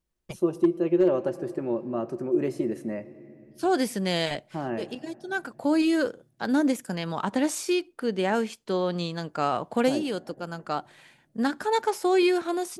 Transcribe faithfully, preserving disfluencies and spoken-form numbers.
そうしていただけたら私としても、まあ、とても嬉しいですね。そうですね。いや、はい。意外となんかこういう、あ、なんですかね、もう新しく出会う人になんか、これはい。いいよとかなんか、なかなかそういう話